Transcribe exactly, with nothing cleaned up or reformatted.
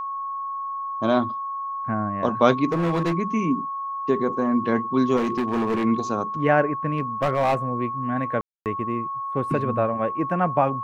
है ना। हाँ और यार। बाकी तुमने वो देखी थी, क्या कहते हैं, डेडपुल जो आई थी वोल्वरिन के साथ। यार इतनी बकवास मूवी मैंने कभी देखी थी। सोच, सच बता रहा हूँ भाई, इतना